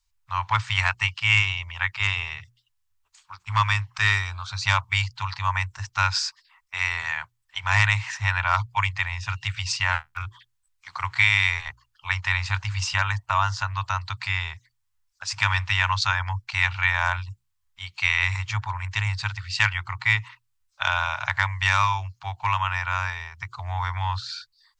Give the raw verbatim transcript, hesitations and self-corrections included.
No, pues fíjate que, mira que últimamente, no sé si has visto últimamente estas eh, imágenes generadas por inteligencia artificial. Yo creo que la inteligencia artificial está avanzando tanto que básicamente ya no sabemos qué es real y qué es hecho por una inteligencia artificial. Yo creo que ah, ha cambiado un poco la manera de, de cómo vemos